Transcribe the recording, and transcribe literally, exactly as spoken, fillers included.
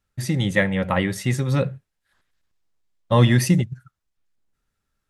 游戏你讲你有打游戏是不是？然后游戏你